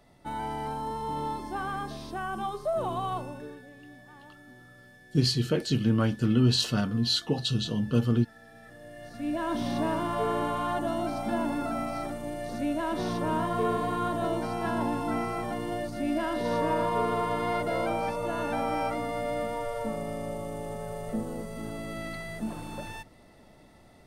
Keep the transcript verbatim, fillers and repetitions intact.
This effectively made the Lewis family squatters on Beverly. See our shadows dance, see our shadows dance, see our shadows dance.